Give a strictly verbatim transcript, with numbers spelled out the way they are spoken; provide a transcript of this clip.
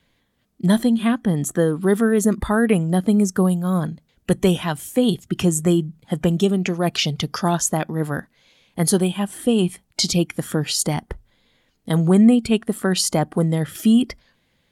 Nothing happens. The river isn't parting. Nothing is going on. But they have faith because they have been given direction to cross that river. And so they have faith to take the first step. And when they take the first step, when their feet